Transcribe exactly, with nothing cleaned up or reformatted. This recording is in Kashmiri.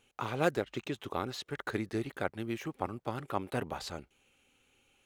اعلی درجٕ کس دکانس پیٹھ خریدٲری کرنہٕ وز چھ مےٚ پنن پان کمتر باسان۔